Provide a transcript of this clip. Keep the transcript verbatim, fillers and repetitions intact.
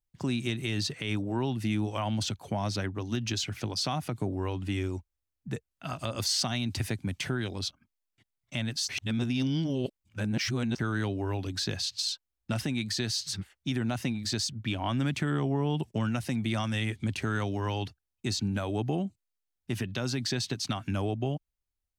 it is a worldview, almost a quasi-religious or philosophical worldview that, uh, of scientific materialism. And it's then the material world exists. Nothing exists, either nothing exists beyond the material world or nothing beyond the material world is knowable. If it does exist, it's not knowable.